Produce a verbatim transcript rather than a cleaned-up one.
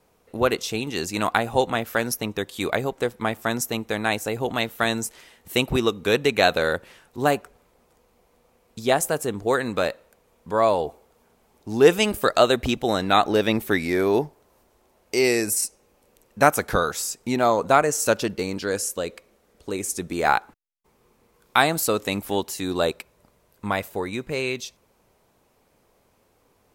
what it changes. You know, I hope my friends think they're cute. I hope they're, my friends think they're nice. I hope my friends think we look good together. Like, yes, that's important, but bro, living for other people and not living for you is, that's a curse. You know, that is such a dangerous, like, place to be at. I am so thankful to, like, my For You page.